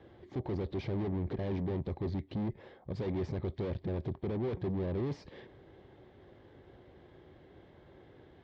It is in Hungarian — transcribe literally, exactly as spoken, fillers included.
fokozatosan jövünk rá, és bontakozik ki az egésznek a történetet. Például volt egy ilyen rész,